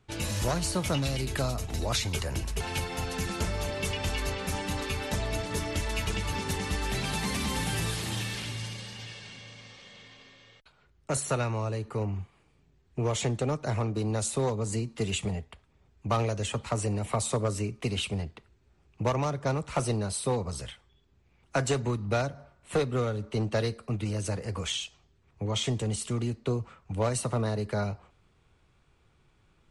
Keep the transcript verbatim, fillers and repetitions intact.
Voice of America, Washington. আসসালামু আলাইকুম। ওয়াশিংটনত এখন বিন্যাস বাজি ত্রিশ মিনিট, বাংলাদেশত হাজিনা পাঁচশো বাজি ত্রিশ মিনিট, বর্মার কানত হাজিনা সো বাজের। আজ বুধবার ফেব্রুয়ারি তিন তারিখ দুই হাজার একুশ। ওয়াশিংটন স্টুডিও তো ভয়েস অফ আমেরিকা